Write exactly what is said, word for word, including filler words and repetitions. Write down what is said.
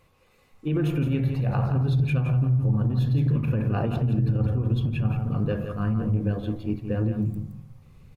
Ebel studierte Theaterwissenschaften, Romanistik und vergleichende Literaturwissenschaften an der Freien Universität Berlin.